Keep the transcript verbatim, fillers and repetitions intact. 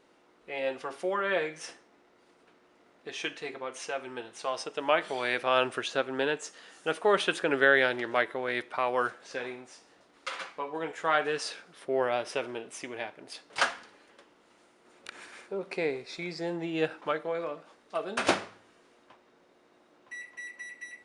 And for four eggs, it should take about seven minutes. So I'll set the microwave on for seven minutes. And of course, it's going to vary on your microwave power settings. But we're going to try this for uh, seven minutes, see what happens. Okay, she's in the uh, microwave oven.